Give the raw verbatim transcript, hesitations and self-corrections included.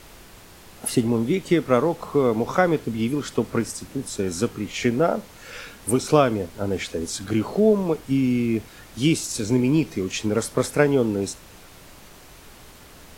В седьмом веке пророк Мухаммед объявил, что проституция запрещена. В исламе она считается грехом, и есть знаменитые, очень распространенные